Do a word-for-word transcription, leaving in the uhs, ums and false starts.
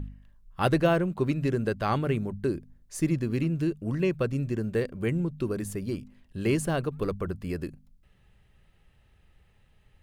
அதுகாறும் குவிந்திருந்த தாமரை மொட்டு சிறிது விரிந்து உள்ளே பதிந்திருந்த வெண்முத்து வரிசையை இலேசாகப் புலப்படுத்தியது.